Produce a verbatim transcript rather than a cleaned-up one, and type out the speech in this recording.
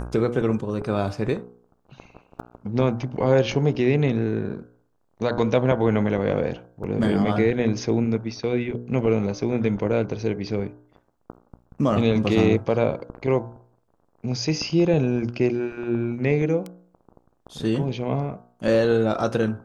Te voy a explicar un poco de qué va la serie. No, tipo, a ver, yo me quedé en el... O sea, contámela porque no me la voy a ver, boludo, pero Venga, me quedé vale. en el segundo episodio, no, perdón, la segunda temporada del tercer episodio, en Bueno, no el pasa que nada. para, creo, no sé si era el que el negro, ¿cómo Sí. se llamaba? El Atren.